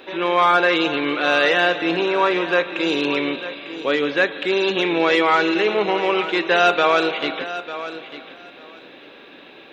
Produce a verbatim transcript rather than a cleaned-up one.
يتلو عليهم آياته ويزكيهم ويزكيهم ويعلمهم الكتاب والحكمة